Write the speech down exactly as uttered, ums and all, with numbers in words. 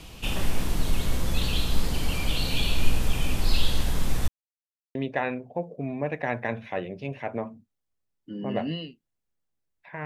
มีการควบคุมมาตรการการขายอย่างเคร่งครัดเนาะอืว่าแบบ ม